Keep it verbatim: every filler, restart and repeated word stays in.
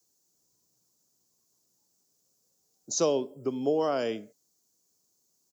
So the more I